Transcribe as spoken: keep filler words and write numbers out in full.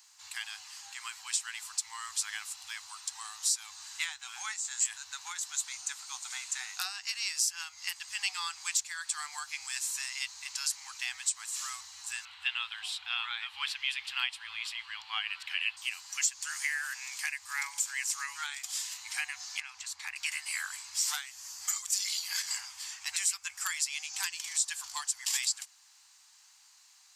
kind of get my voice ready for tomorrow because I got a full day of work tomorrow. So yeah, the uh, voice is yeah. the, the voice must be difficult to maintain. Uh, it is, um, and depending on which character I'm working with, it, it does more damage to my throat than than others. Um, right. The voice I'm using tonight's real easy, real light. It's kind of you know push it through here and kind of growl through your throat. Right. And kind of you know just kind of get in here. Right. And do something crazy, and you kind of use different parts of your face to